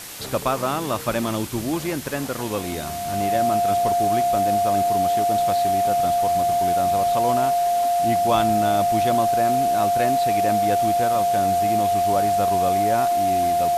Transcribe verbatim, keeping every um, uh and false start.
L'escapada la farem en autobús i en tren de rodalia. Anirem en transport públic pendents de la informació que ens facilita Transports Metropolitans de Barcelona i quan pugem al tren, al tren seguirem via Twitter el que ens diguin els usuaris de Rodalia i del